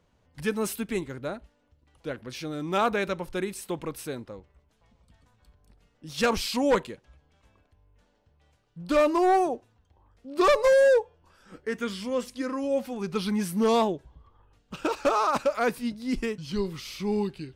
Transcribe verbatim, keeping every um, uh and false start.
Где-то на ступеньках, да? Так, пацаны, надо это повторить сто процентов. Я в шоке. Да ну! Да ну! Это жесткий рофл, я даже не знал. Офигеть! Я в шоке.